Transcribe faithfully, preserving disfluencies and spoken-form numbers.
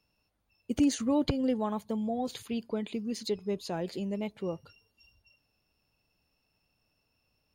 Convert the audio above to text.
It is routinely one of the most frequently visited websites in the network.